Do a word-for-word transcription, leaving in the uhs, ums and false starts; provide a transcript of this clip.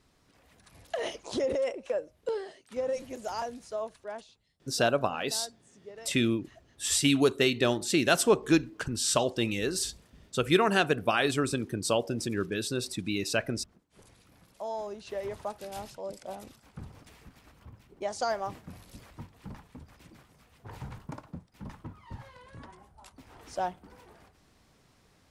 Get it? Cause get it? Cause I'm so fresh. A set of eyes to see what they don't see. That's what good consulting is. So if you don't have advisors and consultants in your business to be a second. Holy shit, you're fucking asshole like that. Yeah, sorry, Mom. Sorry.